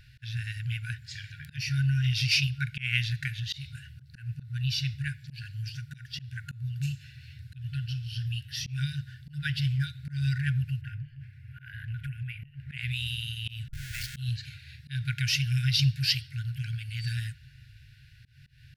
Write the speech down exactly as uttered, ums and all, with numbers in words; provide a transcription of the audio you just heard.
és meva. Això no és així perquè és a casa seva. Per tant, pot venir sempre, posant-nos d'acord sempre que vulgui, com tots els amics. Jo no vaig enlloc, però rebo tothom, naturalment, previ, perquè si no és impossible, naturalment, he de